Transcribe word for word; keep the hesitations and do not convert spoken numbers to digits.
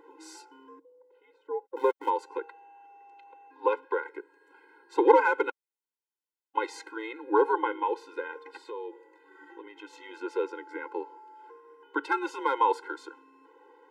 Keystroke the left mouse click, left bracket. So what will happen on my screen, wherever my mouse is at, so let me just use this as an example. Pretend this is my mouse cursor.